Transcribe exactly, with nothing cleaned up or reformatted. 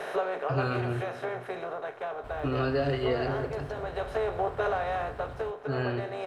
मतलब एक अलग ही रिफ्रेशमेंट फील होता था, क्या बताया। मजा आया जब से बोतल आया है तब से उतना मजा नहीं